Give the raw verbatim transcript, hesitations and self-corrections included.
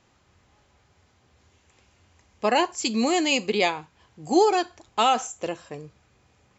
парад седьмое ноября город астрахань